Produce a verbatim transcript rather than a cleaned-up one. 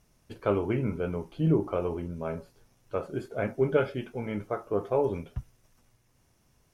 Nicht Kalorien, wenn du Kilokalorien meinst. Das ist ein Unterschied um den Faktor tausend.